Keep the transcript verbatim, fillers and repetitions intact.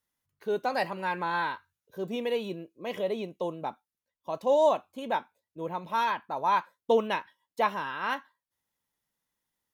คือตั้งแต่ทำงานมาคือพี่ไม่ได้ยินไม่เคยได้ยินตุลแบบขอโทษที่แบบหนูทำพลาดแต่ว่าตุลน่ะจะหา